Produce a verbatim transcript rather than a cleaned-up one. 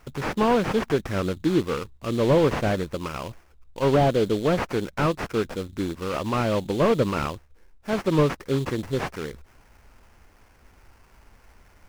but the smaller sister town of Beaver, on the lower side of the mouth, or rather the western outskirts of Beaver, a mile below the mouth, has the most ancient history.